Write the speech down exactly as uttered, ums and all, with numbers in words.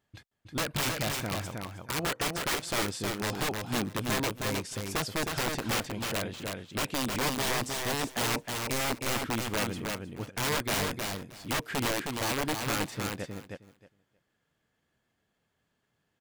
Let Podcast Town help. Our expert services will help you develop a successful content marketing strategy, making your brand stand out and increase revenue. With our guidance, you'll create quality content that